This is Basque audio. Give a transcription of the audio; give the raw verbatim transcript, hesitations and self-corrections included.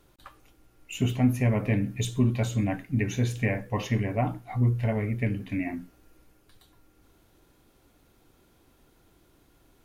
Substantzia baten ezpurutasunak deuseztea posible da hauek traba egiten dutenean.